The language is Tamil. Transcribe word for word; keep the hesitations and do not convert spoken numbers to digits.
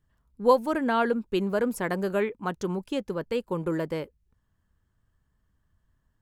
ஒவ்வொரு நாளும் பின்வரும் சடங்குகள் மற்றும் முக்கியத்துவத்தைக் கொண்டுள்ளது.